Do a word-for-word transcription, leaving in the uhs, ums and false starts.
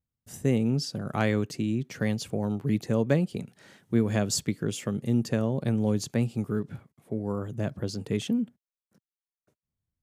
Things, or I O T, transform retail banking. We will have speakers from Intel and Lloyds Banking Group for that presentation.